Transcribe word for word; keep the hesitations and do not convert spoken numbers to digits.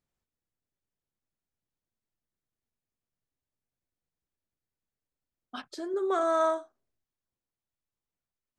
啊，真的吗？